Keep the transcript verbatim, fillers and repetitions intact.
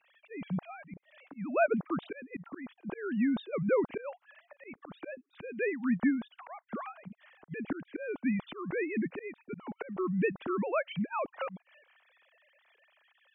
Station diving, eleven percent increased their use of no-till, and eight percent said they reduced crop drying. Minter says the survey indicates the November midterm election outcome